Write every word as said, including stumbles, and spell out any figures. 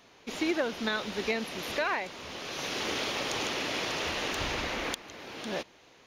You see those mountains against the sky.